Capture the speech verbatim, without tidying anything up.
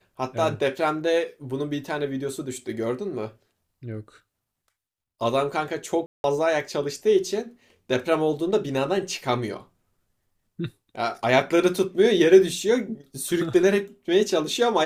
Hatta Evet. depremde bunun bir tane videosu düştü, gördün mü? Yok. Adam kanka çok fazla ayak çalıştığı için deprem olduğunda binadan çıkamıyor. Ya, ayakları tutmuyor, yere düşüyor, sürüklenerek gitmeye çalışıyor ama